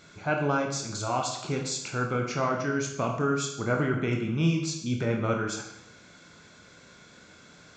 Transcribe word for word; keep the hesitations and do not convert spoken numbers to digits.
Headlights, exhaust kits, turbochargers, bumpers, whatever your baby needs, eBay Motors